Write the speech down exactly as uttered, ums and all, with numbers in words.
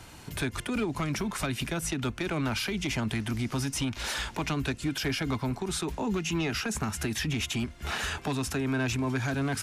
który ukończył kwalifikacje dopiero na sześćdziesiątej drugiej pozycji. Początek jutrzejszego konkursu o godzinie szesnastej trzydzieści. Pozostajemy na zimowych arenach